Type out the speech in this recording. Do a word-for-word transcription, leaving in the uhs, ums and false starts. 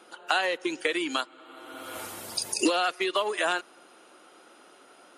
آية كريمة، وفي ضوئها